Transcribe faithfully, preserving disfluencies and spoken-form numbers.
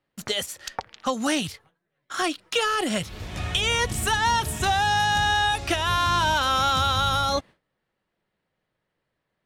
this. Oh, wait. I got it. It's a circle.